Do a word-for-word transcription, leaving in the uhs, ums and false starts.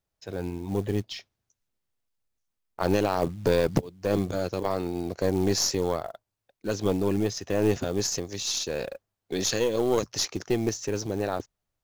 مثلا مودريتش. هنلعب بقدام بقى طبعا مكان ميسي، ولازم نقول ميسي تاني، فميسي مفيش مش هي هو التشكيلتين ميسي لازم نلعب